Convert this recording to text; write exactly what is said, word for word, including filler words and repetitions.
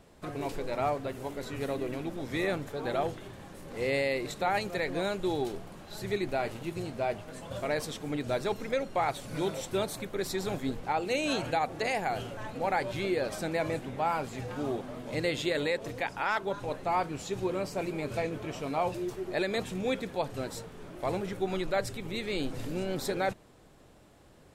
Tribunal Federal, da Advocacia Geral da União, do governo federal, é, está entregando civilidade, dignidade para essas comunidades. É o primeiro passo de outros tantos que precisam vir. Além da terra, moradia, saneamento básico, energia elétrica, água potável, segurança alimentar e nutricional, elementos muito importantes. Falamos de comunidades que vivem num cenário